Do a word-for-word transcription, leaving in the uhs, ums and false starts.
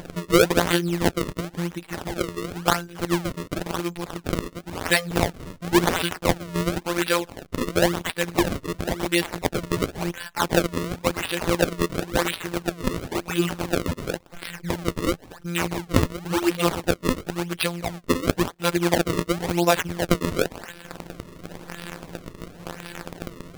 powiedział, a ten dwadzieścia siedem, dwadzieścia siedem, nie nie wyciągam, dlatego próbować